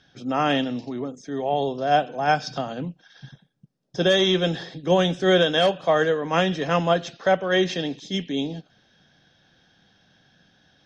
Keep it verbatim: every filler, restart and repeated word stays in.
nine, and we went through all of that last time. Today, even going through it in Elkhart, it reminds you how much preparation and keeping